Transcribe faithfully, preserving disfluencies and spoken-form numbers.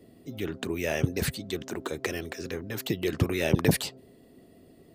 jël turu yaayam def ci jël turu keneen kes def def ci jël turu yaayam def ci